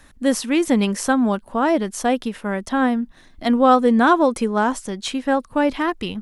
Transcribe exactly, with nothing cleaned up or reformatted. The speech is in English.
This reasoning somewhat quieted Psyche for a time, and while the novelty lasted she felt quite happy.